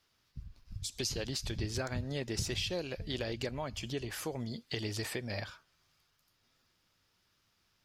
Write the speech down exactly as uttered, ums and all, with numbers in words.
Spécialiste des araignées des Seychelles, il a également étudié les fourmis et les éphémères.